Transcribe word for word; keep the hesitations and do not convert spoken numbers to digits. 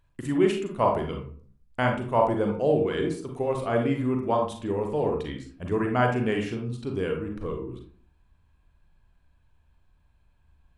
If you wish to copy them, and to copy them always, of course I leave you at once to your authorities, and your imaginations to their repose.